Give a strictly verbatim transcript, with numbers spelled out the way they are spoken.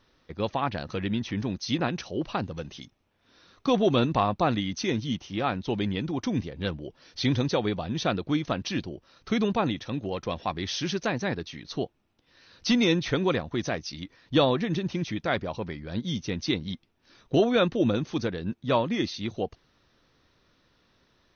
改革发展和人民群众极难筹盼的问题。各部门把办理建议提案作为年度重点任务，形成较为完善的规范制度，推动办理成果转化为实实在在的举措。今年全国两会在即，要认真听取代表和委员意见建议。国务院部门负责人要列席或